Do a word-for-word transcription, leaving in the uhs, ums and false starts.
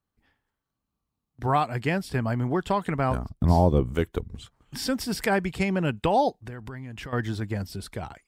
brought against him. I mean, we're talking about yeah, and all the victims. Since this guy became an adult, they're bringing charges against this guy.